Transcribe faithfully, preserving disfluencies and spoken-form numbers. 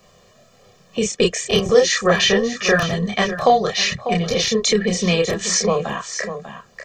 He speaks English, Russian, German, and Polish, in addition to his native Slovak.